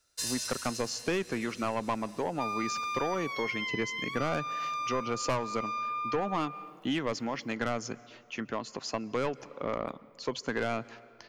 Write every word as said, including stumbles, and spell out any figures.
Выиск Арканзас Стейта, Южная Алабама дома, выиск Трои, тоже интересная игра, Джорджия Саузерн дома и, возможно, игра за чемпионство в Санбелт. Собственно говоря,